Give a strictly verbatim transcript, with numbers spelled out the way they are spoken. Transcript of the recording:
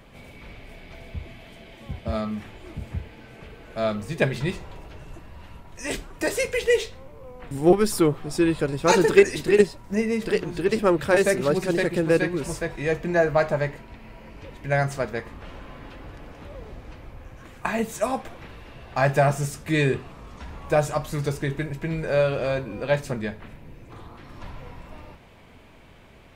Ähm. Ähm, sieht er mich nicht? Der sieht mich nicht! Wo bist du? Ich sehe dich gerade nicht. Warte, Warte dreh, ich dreh dich. Nee, nee, ich dreh, dreh dich mal im Kreis, weg, ich weil ich kann nicht erkennen, wer weg, du bist. Ja, ich bin da weiter weg. Ich bin da ganz weit weg. Als ob! Alter, das ist Skill. Das ist absolut das Skill. Ich bin, ich bin äh, äh, rechts von dir.